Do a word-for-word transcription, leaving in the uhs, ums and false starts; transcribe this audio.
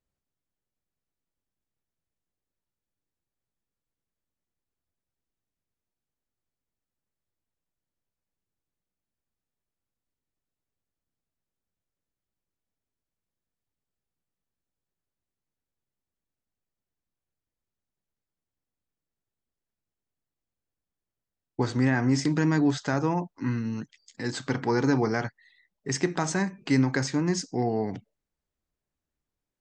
Pues mira, a mí siempre me ha gustado mm, el superpoder de volar. Es que pasa que en ocasiones o